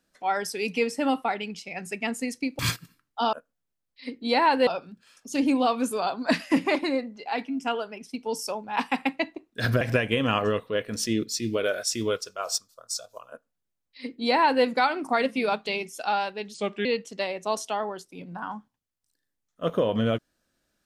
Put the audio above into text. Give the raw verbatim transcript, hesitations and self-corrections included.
far, so it gives him a fighting chance against these people. Um, yeah, the, um, so he loves them. And I can tell it makes people so mad. Back that game out real quick and see see what uh, see what it's about. Some fun stuff on it. Yeah, they've gotten quite a few updates. Uh, they just updated today. It's all Star Wars themed now. Oh, cool. Maybe I'll